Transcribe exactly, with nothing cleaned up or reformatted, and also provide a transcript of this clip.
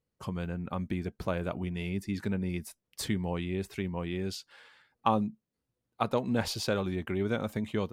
come in and, and be the player that we need. He's going to need two more years, three more years. And I don't necessarily agree with it. I think you're